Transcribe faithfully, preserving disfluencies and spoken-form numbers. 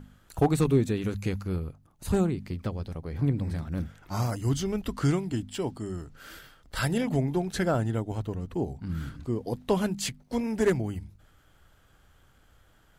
거기서도 이제 이렇게 그 서열이 이렇게 있다고 하더라고요. 형님 동생 하는. 아 요즘은 또 그런 게 있죠. 그 단일 공동체가 아니라고 하더라도 음. 그 어떠한 직군들의 모임.